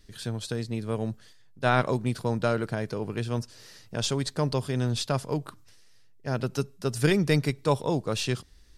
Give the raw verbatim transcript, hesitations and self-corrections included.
Ik zeg nog steeds niet waarom daar ook niet gewoon duidelijkheid over is. Want ja, zoiets kan toch in een staf ook... Ja, dat, dat, dat wringt denk ik toch ook. Als je